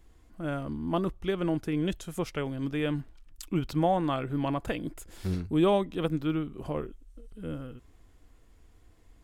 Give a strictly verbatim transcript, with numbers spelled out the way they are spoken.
Eh, man upplever någonting nytt för första gången och det utmanar hur man har tänkt. Mm. Och jag, jag vet inte hur du har... Eh,